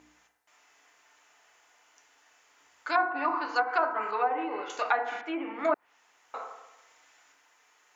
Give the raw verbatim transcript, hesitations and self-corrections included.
Как Леха за кадром говорила, что а четыре мой.